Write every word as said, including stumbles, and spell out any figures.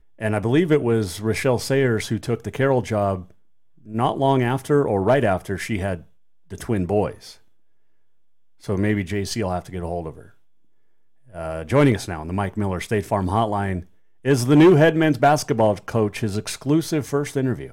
And I believe it was Rochelle Sayers who took the Carol job not long after or right after she had the twin boys. So maybe J C will have to get a hold of her. Uh, joining us now on the Mike Miller State Farm Hotline is the new head men's basketball coach, his exclusive first interview.